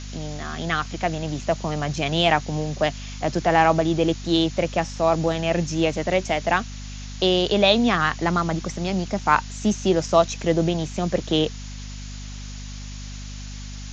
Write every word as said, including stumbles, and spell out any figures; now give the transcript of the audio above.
in, in Africa viene vista come magia nera, comunque eh, tutta la roba lì delle pietre che assorbono energia eccetera eccetera, e, e lei mi ha, la mamma di questa mia amica fa sì sì lo so, ci credo benissimo, perché